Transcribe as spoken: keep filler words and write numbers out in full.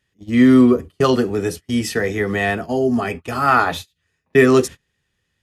You killed it with this piece right here, man. Oh my gosh. Dude, it looks